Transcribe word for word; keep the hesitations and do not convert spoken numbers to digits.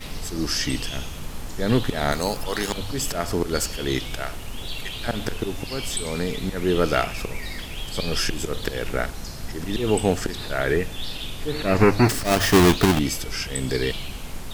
sono uscita. Piano piano ho riconquistato quella scaletta che tanta preoccupazione mi aveva dato. Sono sceso a terra e vi devo confessare che è stato più facile del previsto scendere.